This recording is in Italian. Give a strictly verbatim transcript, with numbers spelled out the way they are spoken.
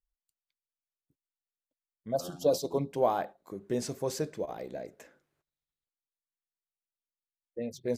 Mi è successo con Twilight, penso fosse Twilight. Penso,